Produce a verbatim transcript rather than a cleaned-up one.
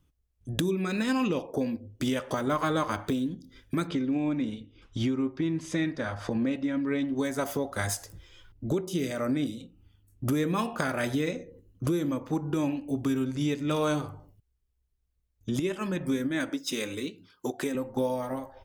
Dul ma neno lok kom pyeko alokaloka piny ma kilwongo ni European Center for Medium Range Weather Forecast gutyero ni dwe ma okato aye dwe ma pud dong obedo liet loyo. Lieto me dwe me abicel-li okelo goro